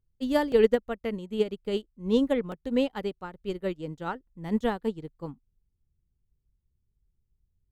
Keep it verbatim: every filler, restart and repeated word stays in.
கையால் எழுதப்பட்ட நிதி அறிக்கை நீங்கள் மட்டுமே அதைப் பார்ப்பீர்கள் என்றால் நன்றாக இருக்கும்.